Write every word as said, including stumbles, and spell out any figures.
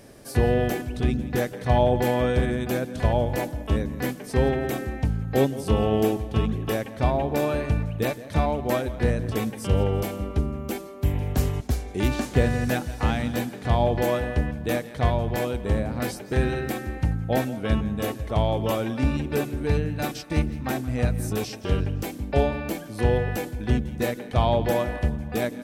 So trinkt der Cowboy, der Trauerpferd so. Und so trinkt der Cowboy, der Cowboy, der trinkt so. Ich kenne einen Cowboy, der Cowboy, der heißt Bill. Und wenn der Cowboy lieben will, dann steht mein Herz still. Und so liebt der Cowboy, der